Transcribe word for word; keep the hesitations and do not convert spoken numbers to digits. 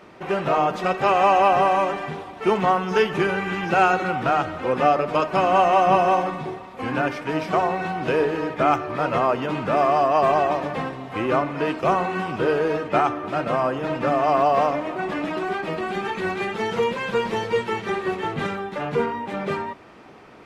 Aydına çatar, dumanlı günler mehvolar batar. Güneşli şanlı Bəhmen ayında, qiyamlı qanlı Bəhmen ayında.